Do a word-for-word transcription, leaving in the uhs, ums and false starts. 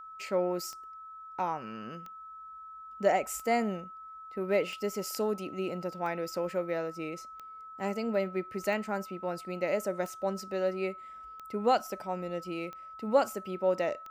shows um the extent to which this is so deeply intertwined with social realities. And I think when we present trans people on screen, there is a responsibility towards the community, towards the people that